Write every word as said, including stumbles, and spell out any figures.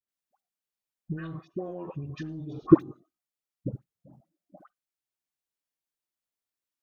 Now fall into the pool.